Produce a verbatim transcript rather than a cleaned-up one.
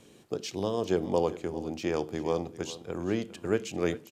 much larger molecule than G L P one, which originally